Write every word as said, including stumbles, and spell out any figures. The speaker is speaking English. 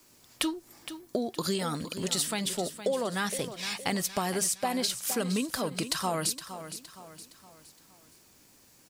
Tout ou rien, which is French for all or nothing, and it's by the Spanish flamenco guitarist